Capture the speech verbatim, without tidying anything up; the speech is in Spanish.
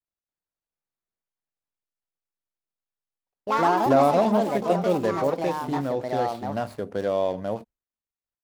La verdad no sé tanto el deporte, sí me gusta ir al gimnasio, pero me gusta